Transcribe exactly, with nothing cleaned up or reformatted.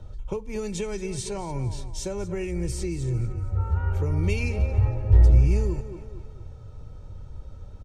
Hope you enjoy these songs celebrating the season. From me to you.